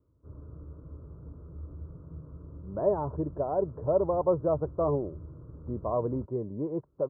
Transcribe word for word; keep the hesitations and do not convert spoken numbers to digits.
میں آخر کار گھر واپس جا سکتا ہوں۔ دیپاولی کے لیے ایک